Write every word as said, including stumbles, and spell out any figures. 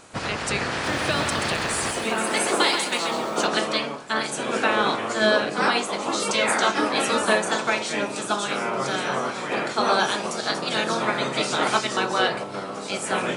Lifting through felt objects. This is my exhibition, Shoplifting, and it's all about the, the ways that we steal stuff. It's also a celebration of design and, uh, and colour, and uh, you know, an all-running thing that I love in my work is um,